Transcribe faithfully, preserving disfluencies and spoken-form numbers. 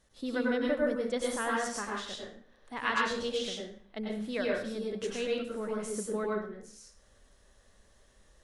He remembered with dissatisfaction the agitation and fear he had betrayed before his subordinates.